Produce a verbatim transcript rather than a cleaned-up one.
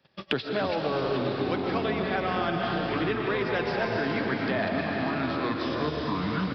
Smell, what color you had on. If you didn't raise that scepter, you were dead.